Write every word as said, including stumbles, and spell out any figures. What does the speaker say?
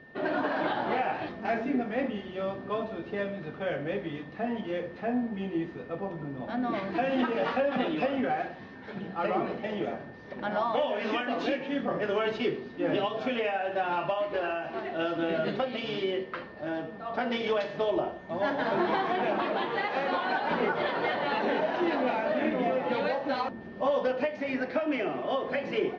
Yeah, I think maybe you go to Tiananmen Square, maybe ten year, ten minutes, uh, no, no, uh, no. ten year, ten, ten yuan, around ten yuan. Uh, no. Oh, it's very cheap. Cheaper. It's very cheap. Yeah. In Australia, uh, about uh, uh, the twenty, uh, twenty U S dollar. Oh. Oh, the taxi is coming. Oh, taxi.